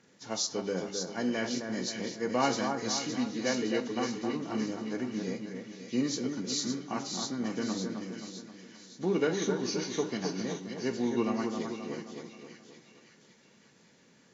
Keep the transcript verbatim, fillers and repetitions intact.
hastalığı, alerjik nezle ve bazen eski bilgilerle yapılan burun ameliyatları bile geniz akıntısının artmasına neden olabilir. Burada şu husus çok önemli ve vurgulamak gerekiyor.